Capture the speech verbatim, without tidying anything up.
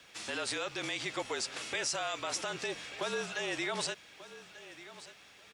En la Ciudad de México pues pesa bastante. ¿Cuál es, eh, digamos...